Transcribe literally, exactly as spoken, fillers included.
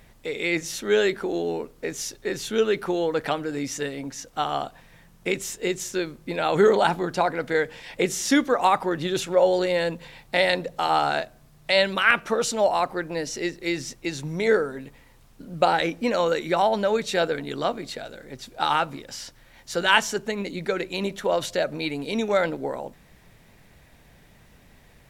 It's really cool. It's it's really cool to come to these things. Uh, it's it's the you know we were laughing, we were talking up here. It's super awkward. You just roll in, and uh, and my personal awkwardness is is is mirrored by you know that y'all know each other and you love each other. It's obvious. So that's the thing that you go to any twelve-step meeting anywhere in the world.